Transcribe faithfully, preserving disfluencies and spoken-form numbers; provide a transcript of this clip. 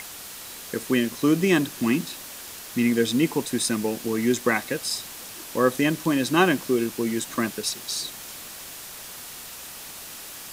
If we include the endpoint, meaning there's an equal to symbol, we'll use brackets, or if the endpoint is not included, we'll use parentheses.